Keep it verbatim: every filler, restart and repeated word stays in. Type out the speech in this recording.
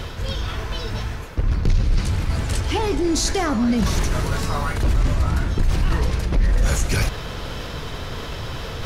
Helden sterben nicht.